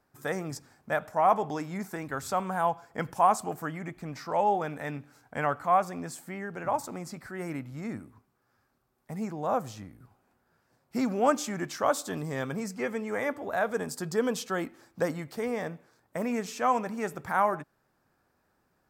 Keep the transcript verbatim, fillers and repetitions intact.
things that probably you think are somehow impossible for you to control and, and, and are causing this fear, but it also means He created you and He loves you. He wants you to trust in Him, and He's given you ample evidence to demonstrate that you can, and He has shown that He has the power to